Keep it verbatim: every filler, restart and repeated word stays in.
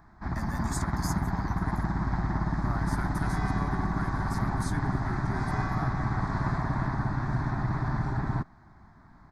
and then you start to see them on the cricket. Alright, so Tesla's building a right now, so I'm assuming that your dreams will happen.